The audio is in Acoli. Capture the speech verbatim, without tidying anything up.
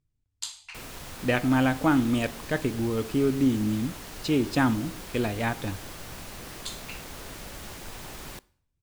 Dek ma lakwang mit ka kiguro ki odi inyim ci icamo ki layata.